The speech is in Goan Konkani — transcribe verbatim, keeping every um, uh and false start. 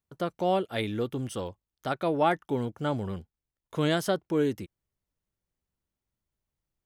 आतां कॉल आयिल्लो तुमचो, ताका वाट कळूंक ना म्हुणून. खंय आसात पळय तीं.